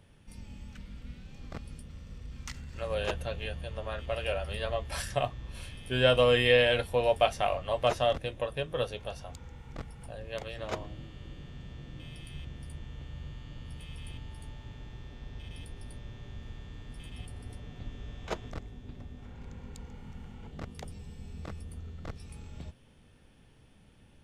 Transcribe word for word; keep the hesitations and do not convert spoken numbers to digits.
No voy a estar aquí haciendo mal para que ahora a mí ya me han pagado. Yo ya doy el juego pasado. No pasado al cien por cien, pero sí pasado. Así que a mí no...